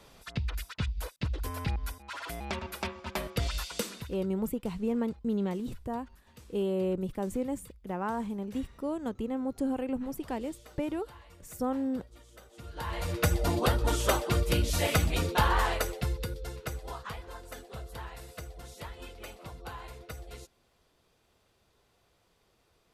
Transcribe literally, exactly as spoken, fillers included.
Eh, mi música es bien man- minimalista. Eh, mis canciones grabadas en el disco no tienen muchos arreglos musicales, pero son...